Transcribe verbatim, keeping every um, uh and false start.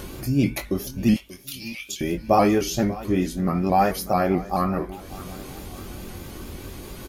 Teak with D, biocentrism and lifestyle anarchy.